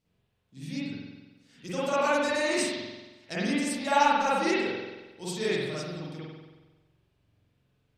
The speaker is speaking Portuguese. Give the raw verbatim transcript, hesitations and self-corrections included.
de vida. Então o trabalho dele é isso, é me desviar da vida, ou seja, fazer com que eu